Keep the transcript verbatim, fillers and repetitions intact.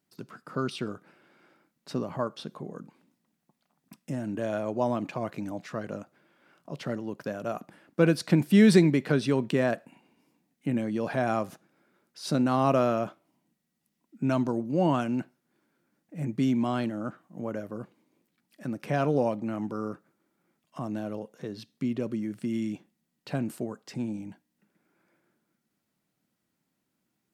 the precursor to the harpsichord. And uh, while I'm talking, I'll try to I'll try to look that up. But it's confusing because you'll get, you know, you'll have sonata number one in B minor or whatever, and the catalog number on that is B W V ten fourteen.